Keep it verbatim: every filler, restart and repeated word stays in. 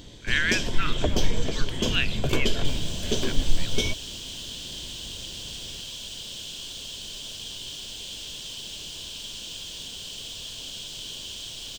There is not more play either.